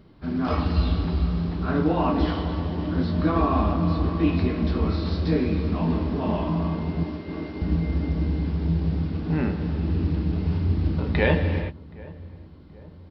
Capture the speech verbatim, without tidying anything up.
And thus, I warn you, as guards beat him to a stain on the floor. Hmm. Okay.